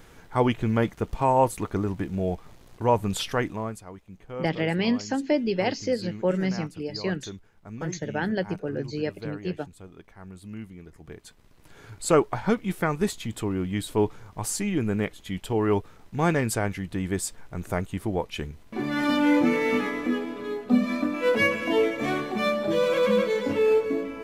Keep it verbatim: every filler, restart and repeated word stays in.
Darrerament s'han fet diverses reformes i ampliacions, conservant la tipologia primitiva. So I hope you found this tutorial useful. I'll see you in the next tutorial. My name's Andrew Devis, and thank you for watching.